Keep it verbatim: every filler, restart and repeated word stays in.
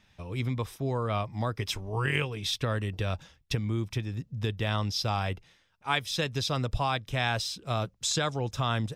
Even before uh, markets really started uh, to move to the, the downside. I've said this on the podcast uh, several times.